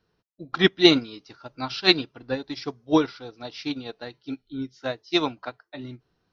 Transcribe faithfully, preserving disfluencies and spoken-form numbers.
Укрепление этих отношений придает еще большее значение таким инициативам, как Олимпиада.